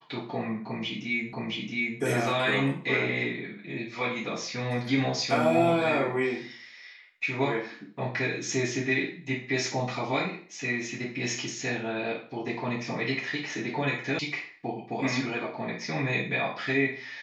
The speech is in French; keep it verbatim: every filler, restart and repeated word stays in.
tout comme, comme j'ai dit, comme j'ai dit, design D'accord, ouais. et, et validation, dimensionnement, Ah et, oui, tu vois. oui. Donc, euh, c'est c'est des, des pièces qu'on travaille, c'est c'est des pièces qui servent euh, pour des connexions électriques, c'est des connecteurs pour, pour Mhm. assurer la connexion, mais, mais après,